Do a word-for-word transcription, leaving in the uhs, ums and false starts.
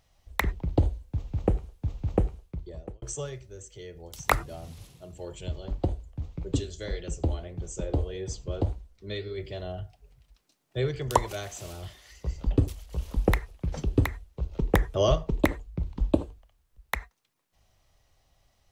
Yeah, looks like this cave wants to be done, unfortunately. Which is very disappointing, to say the least, but maybe we can, uh... maybe we can bring it back somehow. Hello?